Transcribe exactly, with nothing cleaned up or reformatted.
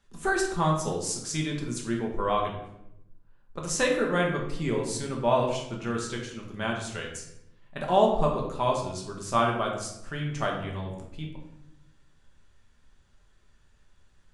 The first consuls succeeded to this regal prerogative, but the sacred right of appeal soon abolished the jurisdiction of the magistrates, and all public causes were decided by the supreme tribunal of the people.